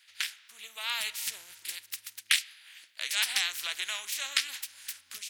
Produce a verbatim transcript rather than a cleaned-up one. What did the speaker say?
pulling wide circuit. I got hands like an ocean, push